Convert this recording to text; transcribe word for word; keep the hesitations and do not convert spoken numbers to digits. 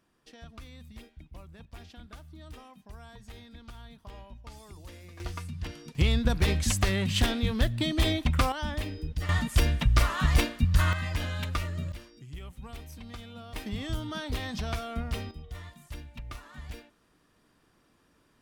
Share with you all the passion that your love rising in my heart always. In the big station, you're making me cry. That's why I love you. You've brought to me love, you my angel.